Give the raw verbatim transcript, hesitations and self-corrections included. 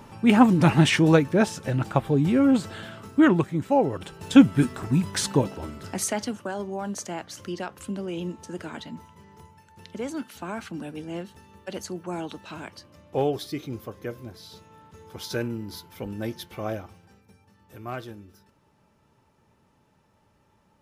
We haven't done a show like this in a couple of years. We're looking forward to Book Week Scotland. A set of well-worn steps lead up from the lane to the garden. It isn't far from where we live, but it's a world apart. All seeking forgiveness for sins from nights prior, imagined